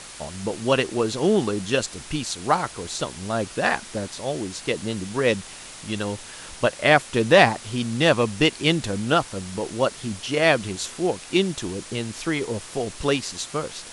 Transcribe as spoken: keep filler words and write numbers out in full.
But what it was only just a piece of rock or something like that. That's always getting into bread, you know. But after that, he never bit into nothing but what he jabbed his fork into it in three or four places first.